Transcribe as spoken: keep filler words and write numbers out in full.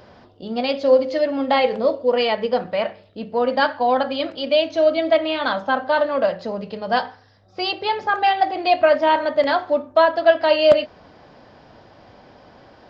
ഇങ്ങനെ ചോദിച്ചവരുമുണ്ടായിരുന്നു കുറെ അധികം പേർ. ഇപ്പോഴിതാ കോടതിയും ഇതേ ചോദ്യം തന്നെയാണ് സർക്കാരിനോട് ചോദിക്കുന്നത്. സി പി എം സമ്മേളനത്തിന്റെ പ്രചാരണത്തിന് ഫുട്പാത്തുകൾ കയ്യേറി